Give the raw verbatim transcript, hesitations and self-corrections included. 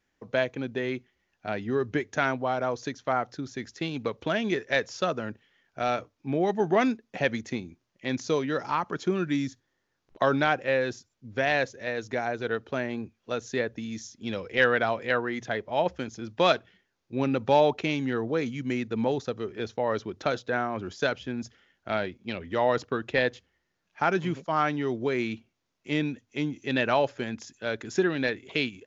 back in the day. Uh, you're a big-time wideout, six five, two sixteen, but playing it at Southern, uh, more of a run-heavy team. And so your opportunities are not as vast as guys that are playing, let's say, at these, you know, air it out, air raid type offenses. But when the ball came your way, you made the most of it as far as with touchdowns, receptions, uh, you know, yards per catch. How did you mm-hmm. find your way in, in, in that offense, uh, considering that, hey,